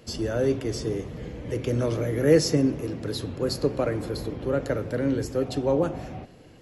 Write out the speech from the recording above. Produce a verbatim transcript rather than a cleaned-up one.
De que, se, de que nos regresen el presupuesto para infraestructura carretera en el estado de Chihuahua.